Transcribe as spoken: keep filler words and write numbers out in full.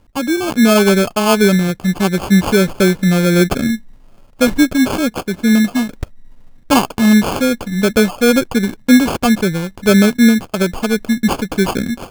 I do not know whether all the Americans have a sincere faith in their religion, for who can search the human heart? But I am certain that they hold it to be indispensable to the maintenance of republican institutions.